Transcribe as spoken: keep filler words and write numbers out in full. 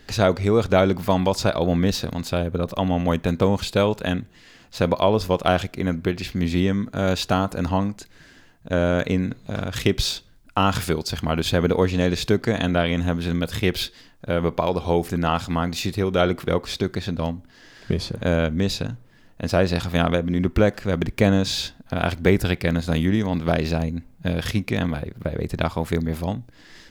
is hij ook heel erg duidelijk van wat zij allemaal missen. Want zij hebben dat allemaal mooi tentoongesteld. En ze hebben alles wat eigenlijk in het British Museum uh, staat en hangt uh, in uh, gips aangevuld, zeg maar. Dus ze hebben de originele stukken en daarin hebben ze met gips uh, bepaalde hoofden nagemaakt. Dus je ziet heel duidelijk welke stukken ze dan missen. Uh, missen. En zij zeggen van ja, we hebben nu de plek, we hebben de kennis, uh, eigenlijk betere kennis dan jullie, want wij zijn uh, Grieken en wij, wij weten daar gewoon veel meer van.